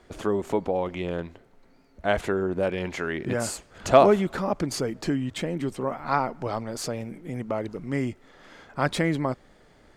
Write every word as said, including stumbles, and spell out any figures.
throw a football again after that injury. Yeah. It's tough. Well, you compensate, too. You change your throw. I, well, I'm not saying anybody but me. I changed my